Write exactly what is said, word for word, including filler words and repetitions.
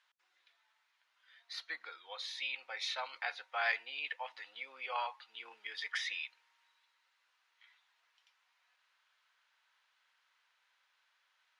Spiegel was seen by some as a pioneer of the New York new music scene.